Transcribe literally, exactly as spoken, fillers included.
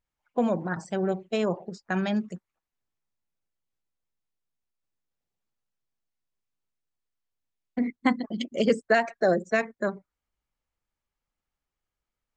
como más europeo justamente. Exacto, exacto.